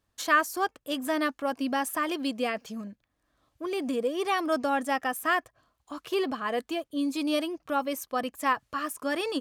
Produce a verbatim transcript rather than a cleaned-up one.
शाश्वत एकजना प्रतिभाशाली विद्यार्थी हुन्! उनले धेरै राम्रो दर्जाका साथ अखिल भारतीय इन्जिनियरिङ प्रवेश परीक्षा पास गरे नि।